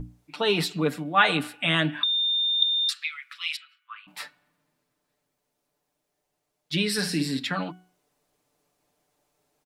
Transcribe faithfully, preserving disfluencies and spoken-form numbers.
replaced with life and be replaced with light. Jesus is eternal.